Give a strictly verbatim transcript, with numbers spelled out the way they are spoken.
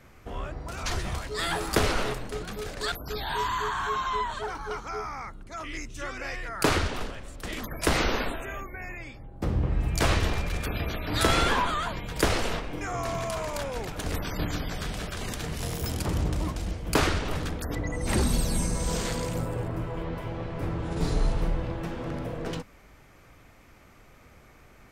Come meet your maker! Let's take it! Too many! No!